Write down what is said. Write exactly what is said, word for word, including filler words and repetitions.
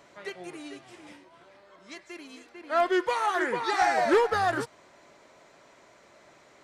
Everybody, yeah. You better.